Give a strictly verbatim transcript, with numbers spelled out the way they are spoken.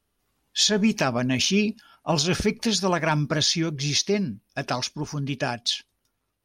S'evitaven així els efectes de la gran pressió existent a tals profunditats.